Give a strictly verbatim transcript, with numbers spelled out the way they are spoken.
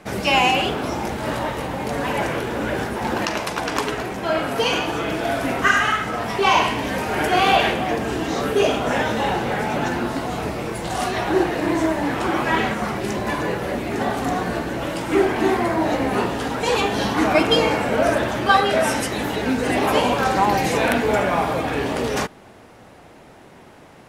Stay. So sit. Ah, stay. Stay. Sit. Right here. Going.